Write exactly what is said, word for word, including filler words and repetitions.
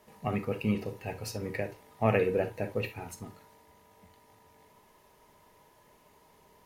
Amikor kinyitották a szemüket, arra ébredtek, hogy fáznak.